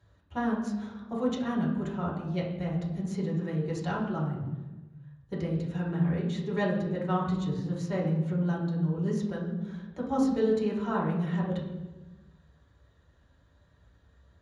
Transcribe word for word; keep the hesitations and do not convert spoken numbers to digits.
plans of which Anna could hardly yet bear to consider the vaguest outline. The date of her marriage, the relative advantages of sailing from London or Lisbon, the possibility of hiring a habitable